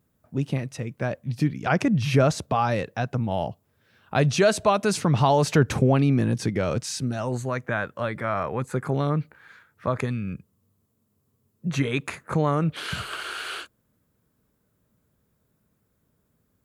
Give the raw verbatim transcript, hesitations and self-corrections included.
We can't take that. Dude, I could just buy it at the mall. I just bought this from Hollister twenty minutes ago. It smells like that. Like, uh, what's the cologne? Fucking Jake cologne.